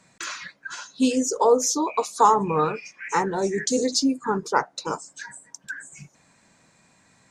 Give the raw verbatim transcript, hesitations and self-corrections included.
He is also a farmer and a utility contractor.